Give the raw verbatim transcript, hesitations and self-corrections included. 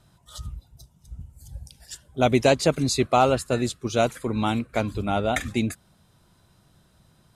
L'habitatge principal està disposat formant cantonada dins del jardí.